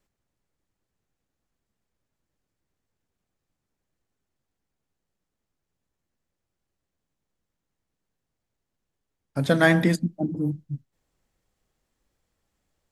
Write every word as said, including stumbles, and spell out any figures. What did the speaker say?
अच्छा नाइन्टीज में।